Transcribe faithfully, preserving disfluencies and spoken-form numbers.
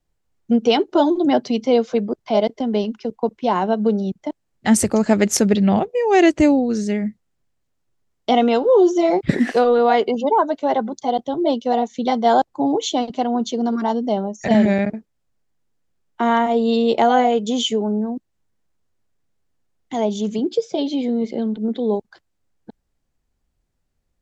um tempão no meu Twitter eu fui butera também, porque eu copiava bonita. Ah, você colocava de sobrenome ou era teu user? Era meu user. Eu, eu, eu jurava que eu era butera também, que eu era filha dela com o Xian, que era um antigo namorado dela, sério. Uhum. Aí ela é de junho. Ela é de vinte e seis de junho, eu não tô muito louca.